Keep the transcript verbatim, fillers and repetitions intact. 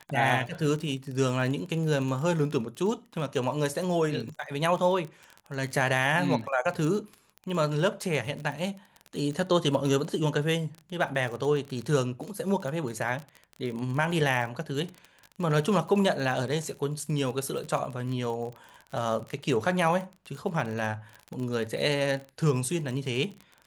trà À. các thứ thì thường là những cái người mà hơi lớn tuổi một chút, nhưng mà, kiểu, mọi người sẽ ngồi Ừm. lại với nhau thôi, hoặc là trà đá hoặc Ừm. là các thứ. Nhưng mà lớp trẻ hiện tại ấy, thì theo tôi thì mọi người vẫn thích uống cà phê. Như bạn bè của tôi thì thường cũng sẽ mua cà phê buổi sáng để mang đi làm các thứ ấy. Nhưng mà nói chung là công nhận là ở đây sẽ có nhiều cái sự lựa chọn và nhiều, ờ, cái kiểu khác nhau ấy, chứ không hẳn là mọi người sẽ thường xuyên là như thế.